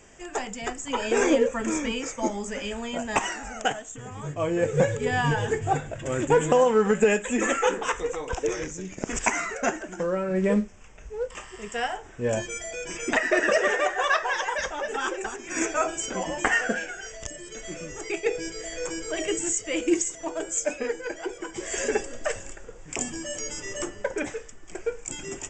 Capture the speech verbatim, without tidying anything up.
That dancing alien from Spaceballs, the alien that was in the restaurant. Oh yeah. Yeah. Well, that's all river dancing. We're running again. Like that? Yeah. Like it's a space monster.